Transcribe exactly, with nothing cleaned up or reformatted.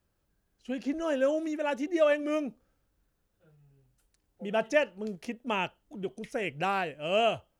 ช่วยคิดหน่อยเร็วมีเวลาทีเดียวเองมึงมีบัดเจ็ตมึงคิดมากเดี๋ยวกูเสกได้เออ